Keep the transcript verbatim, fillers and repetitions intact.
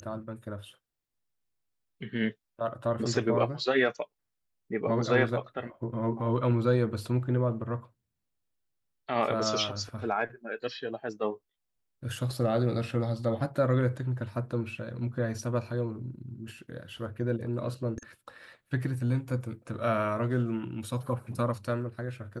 بتاع البنك نفسه. مهم. تع- تعرف انت بس الحوار بيبقى ده؟ مزيف بيبقى هو بيبقى مزيف مزيف، أكتر من هو هو بيبقى مزيف بس ممكن يبعت بالرقم. ف... اه بس الشخص العادي ما يقدرش يلاحظ دوت. فالشخص العادي ما يقدرش يلاحظ ده، وحتى الراجل التكنيكال حتى مش ممكن هيستبعد حاجة م- مش شبه كده، لأن أصلا فكرة إن أنت ت- تبقى راجل مثقف وتعرف تعمل حاجة شبه كده